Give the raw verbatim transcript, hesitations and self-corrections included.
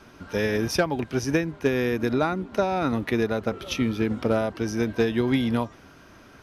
Siamo col presidente dell'Anta, nonché della TAPC, mi sembra presidente Iovino.